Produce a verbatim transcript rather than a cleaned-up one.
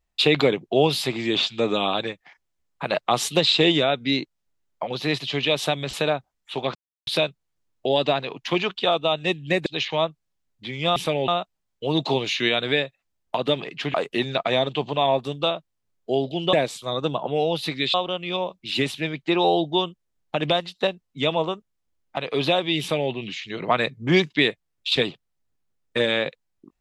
Şey garip, on sekiz yaşında daha, hani hani aslında şey ya, bir on sekiz yaşında çocuğa sen mesela sokakta sen, o ada hani çocuk ya, da ne ne de şu an dünya insan olma onu konuşuyor yani. Ve adam çocuk elini ayağını topunu aldığında olgun da dersin, anladın mı? Ama on sekiz yaşında davranıyor. Jest mimikleri olgun. Hani ben cidden Yamal'ın hani özel bir insan olduğunu düşünüyorum. Hani büyük bir şey.